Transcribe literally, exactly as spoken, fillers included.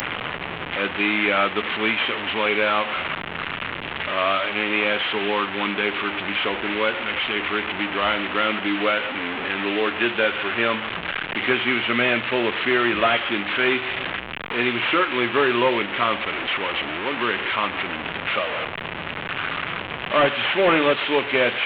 at the uh, the fleece that was laid out. Uh, and then he asked the Lord one day for it to be soaking wet, next day for it to be dry and the ground to be wet. And, and the Lord did that for him because he was a man full of fear. He lacked in faith. And he was certainly very low in confidence, wasn't he? He wasn't a very confident fellow. All right, this morning let's look at